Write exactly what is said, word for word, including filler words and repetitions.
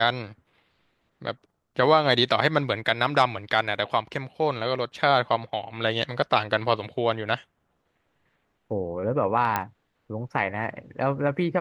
กันแบบจะว่าไงดีต่อให้มันเหมือนกันน้ำดำเหมือนกันนะแต่ความเข้มข้นแล้วก็รสชาติความหอมอะไรเงี้ยมันก็ต่างกันพอสมควรอยู่นะโหแล้วแบบว่าสงสัยนะแล้วแล้วพี่ช